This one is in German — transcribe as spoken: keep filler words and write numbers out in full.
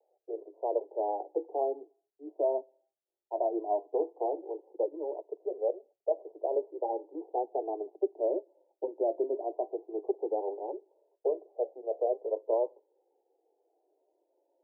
in Zahlung per Bitcoin, Ether, aber eben auch Dogecoin und Shiba Inu akzeptieren würden. Das geschieht alles über einen Dienstleister namens BitPay und der bindet einfach verschiedene Kryptowährungen an und verschiedene Brands oder Stores